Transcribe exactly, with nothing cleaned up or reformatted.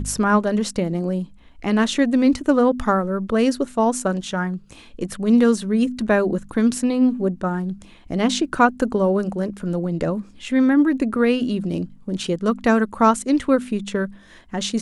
smiled understandingly, and ushered them into the little parlor, ablaze with fall sunshine, its windows wreathed about with crimsoning woodbine. And as she caught the glow and glint from the window, she remembered the gray evening when she had looked out across into her future as she